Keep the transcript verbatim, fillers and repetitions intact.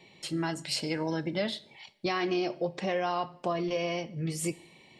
Geçilmez bir şehir olabilir. Yani opera, bale, müzik